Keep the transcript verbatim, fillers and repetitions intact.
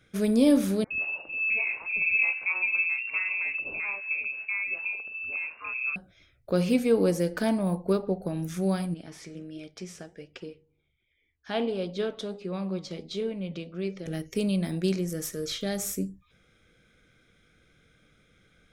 Unyevu kwa hivyo uwezekano wa kuwepo kwa mvua ni asilimia tisa pekee. Hali ya joto kiwango cha juu ni digrii thelathini na mbili za Celsius.